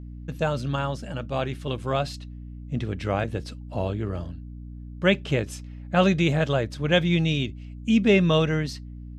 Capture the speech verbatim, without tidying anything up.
A thousand miles and a body full of rust into a drive that's all your own. Brake kits, L E D headlights, whatever you need. eBay Motors